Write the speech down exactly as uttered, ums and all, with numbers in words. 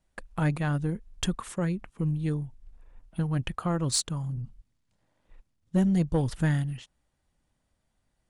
I gather, took fright from you and went to Cardlestone. Then they both vanished.